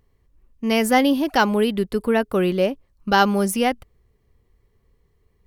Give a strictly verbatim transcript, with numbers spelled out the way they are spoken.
নেজানিহে কামুৰি দুটুকুৰা কৰিলে বা মজিয়াত